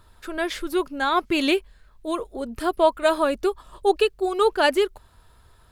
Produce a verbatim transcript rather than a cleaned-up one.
পড়াশোনার সুযোগ না পেলে ওর অধ্যাপকরা হয়তো ওকে কোনও কাজের